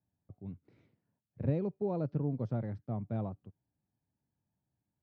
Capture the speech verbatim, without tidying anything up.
kun reilu puolet runkosarjasta on pelattu.